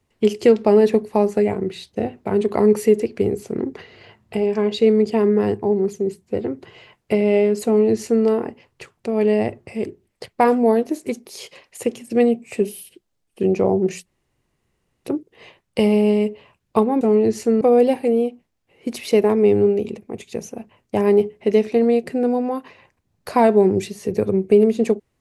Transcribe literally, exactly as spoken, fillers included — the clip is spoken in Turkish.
İlk yıl bana çok fazla gelmişti. Ben çok anksiyetik bir insanım. Eee, her şeyin mükemmel olmasını isterim. Eee, sonrasında çok böyle eee, ben bu arada ilk sekiz bin üç yüzüncü. olmuştum. Eee, ama sonrasında böyle hani hiçbir şeyden memnun değildim açıkçası. Yani hedeflerime yakındım ama kaybolmuş hissediyordum. Benim için çok